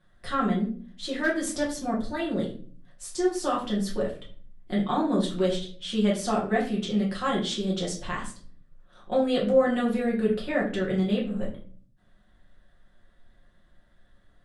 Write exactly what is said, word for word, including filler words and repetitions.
Common, she heard the steps more plainly, still soft and swift, and almost wished she had sought refuge in the cottage she had just passed, only it bore no very good character in the neighborhood.